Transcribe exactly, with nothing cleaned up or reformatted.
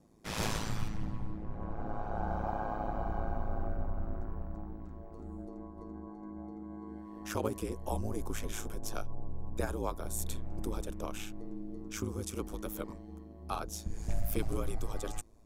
সবাইকে অমর একুশের শুভেচ্ছা। তেরো আগস্ট দু হাজার দশ শুরু হয়েছিল ভূত এফ এম। আজ ফেব্রুয়ারি দু হাজার